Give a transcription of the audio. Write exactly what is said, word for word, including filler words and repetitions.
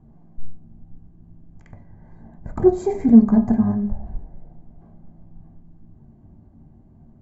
включи фильм катран